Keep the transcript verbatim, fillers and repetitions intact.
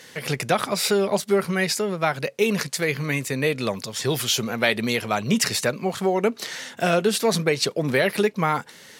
Werkelijke dag als, uh, als burgemeester. We waren de enige twee gemeenten in Nederland als Hilversum en Weijdermeren waar niet gestemd mocht worden. Uh, dus het was een beetje onwerkelijk, maar